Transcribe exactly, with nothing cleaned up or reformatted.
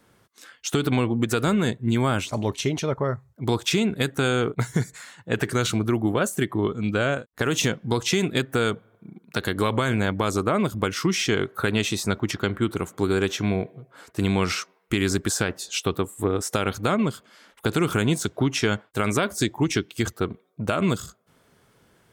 Что это могут быть за данные, неважно. А блокчейн что такое? Блокчейн — это... это к нашему другу Вастрику, да. Короче, блокчейн — это такая глобальная база данных, большущая, хранящаяся на куче компьютеров, благодаря чему ты не можешь перезаписать что-то в старых данных, в которых хранится куча транзакций, куча каких-то данных.